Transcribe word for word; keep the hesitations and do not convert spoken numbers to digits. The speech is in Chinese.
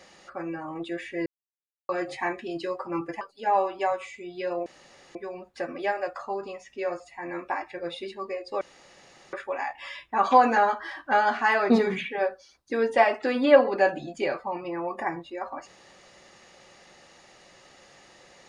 可能就是呃产品就可能不太要要去用用怎么样的 coding skills 才能把这个需求给做出来。然后呢嗯还有就是、嗯、就是在对业务的理解方面，我感觉好像